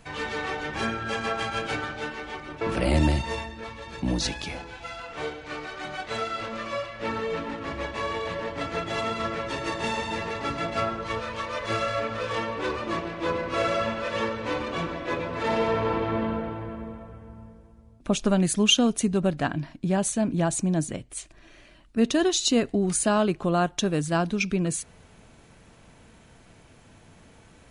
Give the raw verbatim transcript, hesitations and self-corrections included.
Vreme muzike. Poštovani slušaoci, dobar dan. Ja sam Jasmina Zec. Večeras će u sali Kolarčeve zadužbine